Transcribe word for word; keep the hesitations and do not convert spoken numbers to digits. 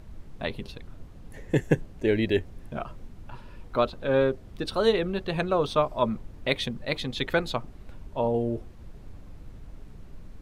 Jeg er ikke helt sikker. Det er jo lige det. Ja. Godt. Øh, det tredje emne, det handler jo så om action, action-sekvenser, og